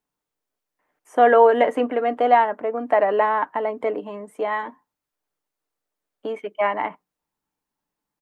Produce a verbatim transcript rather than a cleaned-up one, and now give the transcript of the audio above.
Solo le simplemente le van a preguntar a la a la inteligencia y se quedan a